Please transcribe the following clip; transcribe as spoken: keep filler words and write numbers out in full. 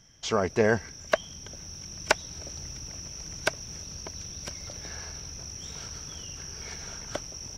It's right there.